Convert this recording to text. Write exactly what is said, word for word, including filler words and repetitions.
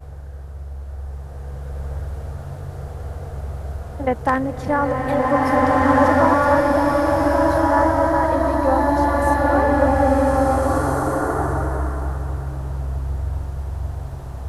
Evet, ben de kiralık ev bakıyordum. Evi görme şansı var mı?